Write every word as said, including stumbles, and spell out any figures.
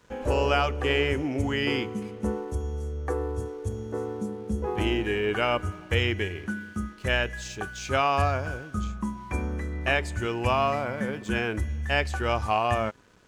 Pull-out game week. Beat it up, baby. Catch a charge. Extra large and extra hard.